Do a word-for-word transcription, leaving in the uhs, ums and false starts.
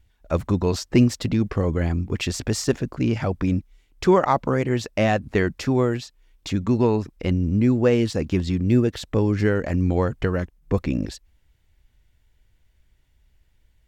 of Google's Things to Do program, which is specifically helping tour operators add their tours to Google in new ways that gives you new exposure and more direct bookings.